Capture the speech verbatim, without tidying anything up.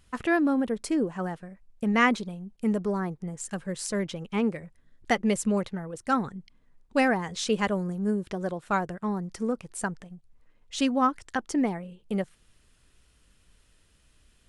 After a moment or two, however, imagining, in the blindness of her surging anger, that Miss Mortimer was gone, whereas she had only moved a little farther on to look at something, she walked up to Mary in a